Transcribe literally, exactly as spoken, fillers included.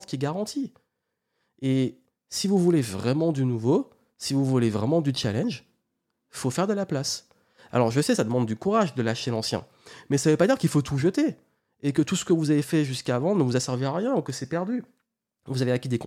qui est garantie. Et si vous voulez vraiment du nouveau, si vous voulez vraiment du challenge, il faut faire de la place. Alors je sais, ça demande du courage de lâcher l'ancien, mais ça ne veut pas dire qu'il faut tout jeter, et que tout ce que vous avez fait jusqu'avant ne vous a servi à rien, ou que c'est perdu. Vous avez acquis des